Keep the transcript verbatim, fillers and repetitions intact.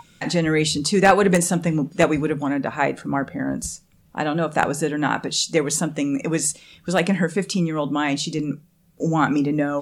generation too, that would have been something that we would have wanted to hide from our parents. I don't know if that was it or not, but she, there was something, it was, it was like in her fifteen year old mind, she didn't want me to know